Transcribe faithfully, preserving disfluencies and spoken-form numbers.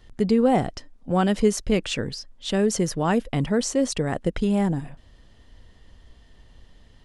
The duet, one of his pictures, shows his wife and her sister at the piano.